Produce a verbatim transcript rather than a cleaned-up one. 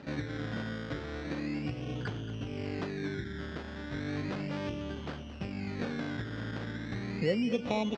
When the bomb